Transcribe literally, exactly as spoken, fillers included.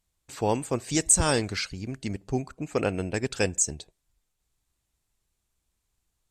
Form von vier Zahlen geschrieben, die mit Punkten voneinander getrennt sind.